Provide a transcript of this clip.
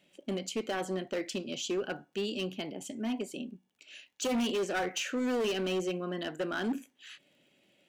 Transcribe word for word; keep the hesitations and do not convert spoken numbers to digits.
in the two thousand thirteen issue of Be Incandescent magazine. Jenny is our truly amazing Woman of the Month.